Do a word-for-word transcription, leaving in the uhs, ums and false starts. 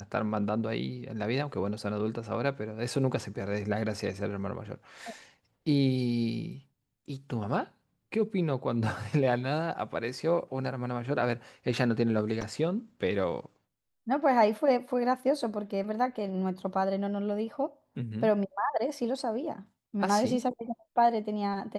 estar mandando ahí en la vida, aunque bueno, son adultas ahora, pero eso nunca se pierde, es la gracia de ser hermano mayor. Y, ¿y tu mamá? ¿Qué opinó cuando de la nada apareció una hermana mayor? A ver, ella no tiene la obligación, pero... No, pues ahí fue, fue gracioso porque es verdad que nuestro padre no nos lo dijo, Ujú. pero mi madre sí lo sabía. Mi Ah, madre sí sí. sabía que mi padre tenía,